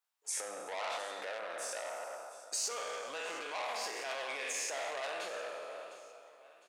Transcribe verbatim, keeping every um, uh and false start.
some blockchain government stuff. Sure, liquid democracy, how we get stuck right into it.